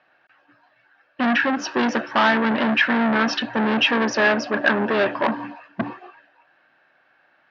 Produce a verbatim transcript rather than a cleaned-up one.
Entrance fees apply when entering most of the nature reserves with own vehicle.